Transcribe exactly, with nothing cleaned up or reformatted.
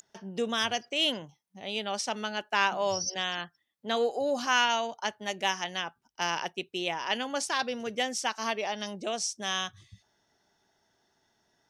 Dumarating, ah, you know, sa mga tao Yes. na nauuhaw at naghahanap, ah, Ate Pia. Anong masabi mo diyan sa kaharian ng Diyos na